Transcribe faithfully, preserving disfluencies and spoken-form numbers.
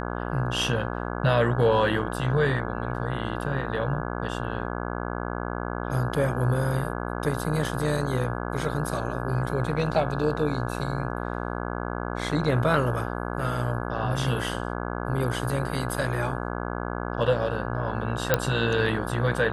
嗯，是。那如果有机会，我们可以再聊吗？还是嗯，对啊，我们对今天时间也不是很早了，我们我这边差不多都已经十一点半了吧？那我啊，们有时是是，我们有时间可以再聊。好的好的，那我们下次有机会再。